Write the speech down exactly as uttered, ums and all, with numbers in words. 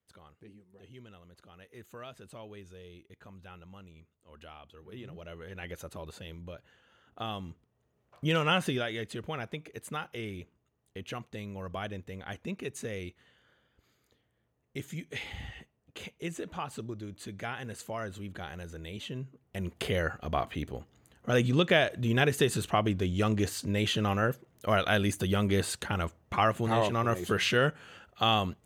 It's gone. The, hum- right. the human element's gone. It, it, for us, it's always a, it comes down to money or jobs or, you know, whatever. And I guess that's all the same. But, um, you know, and honestly, like, to your point, I think it's not a, a Trump thing or a Biden thing. I think it's a, if you, is it possible, dude, to gotten as far as we've gotten as a nation and care about people? Right? Like, you look at the United States is probably the youngest nation on earth, or at least the youngest kind of powerful, powerful nation on earth nation. for sure. Um,